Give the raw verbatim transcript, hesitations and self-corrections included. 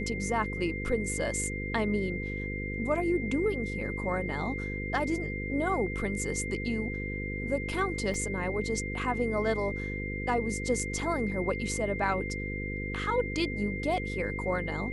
Exactly, Princess. I mean, what are you doing here, Coronel? I didn't know, Princess, that you... The Countess and I were just having a little... I was just telling her what you said about... How did you get here, Coronel?